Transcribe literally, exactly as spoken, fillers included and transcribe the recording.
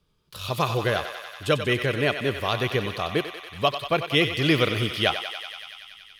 خفا ہو گیا جب بیکر نے اپنے وعدے کے مطابق وقت پر کیک ڈیلیور نہیں کیا۔